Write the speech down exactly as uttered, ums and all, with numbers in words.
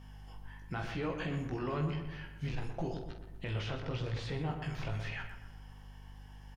Nació en Boulogne-Billancourt, en los Altos del Sena, en Francia.